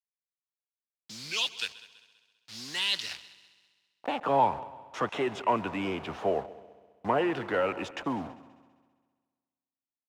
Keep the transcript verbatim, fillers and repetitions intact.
Nothing. Nada. Heck all for kids under the age of four. My little girl is two.